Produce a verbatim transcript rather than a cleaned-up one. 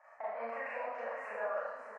An interchange of civilities.